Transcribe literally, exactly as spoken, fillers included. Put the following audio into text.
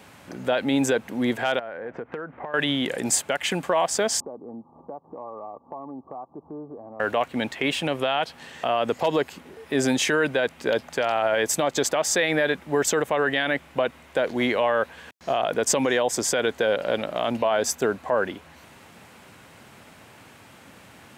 That means that we've had a, it's a third-party inspection process that inspects our uh, farming practices and our documentation of that. Uh, the public is ensured that, that uh, it's not just us saying that it, we're certified organic, but that we are, uh, that somebody else has said it, the, an unbiased third party.